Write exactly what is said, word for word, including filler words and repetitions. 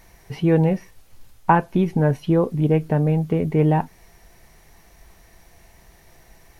Atis nació directamente de la